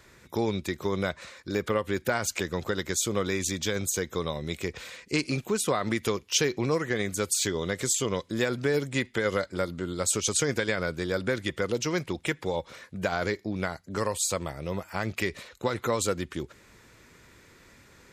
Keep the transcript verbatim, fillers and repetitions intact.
conti con le proprie tasche, con quelle che sono le esigenze economiche, e in questo ambito c'è un'organizzazione che sono gli alberghi per l'Associazione Italiana degli Alberghi per la Gioventù, che può dare una grossa mano, ma anche qualcosa di più.